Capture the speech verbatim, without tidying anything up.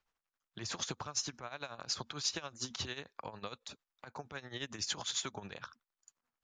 Les sources principales sont aussi indiquées en note, accompagnées des sources secondaires.